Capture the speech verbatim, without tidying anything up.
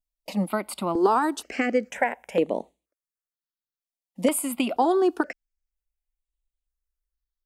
converts to a large padded trap table. This is the only precaution